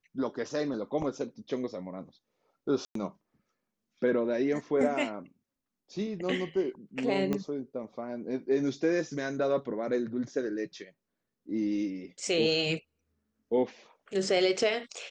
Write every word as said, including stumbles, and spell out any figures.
lo que sea y me lo como, excepto chongos zamoranos. Eso no. Pero de ahí en fuera, sí, no, no, te, no, no soy tan fan. En, en ustedes me han dado a probar el dulce de leche. Y, sí. Uf. Uf. Dulce de leche.